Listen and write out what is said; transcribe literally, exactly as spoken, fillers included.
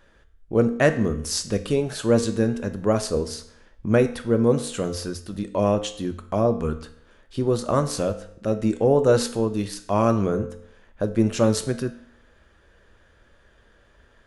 When Edmunds, the king's resident at Brussels, made remonstrances to the Archduke Albert, he was answered that the orders for disarmament had been transmitted